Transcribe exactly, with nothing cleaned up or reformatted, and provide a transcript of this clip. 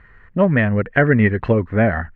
No man would ever need a cloak there.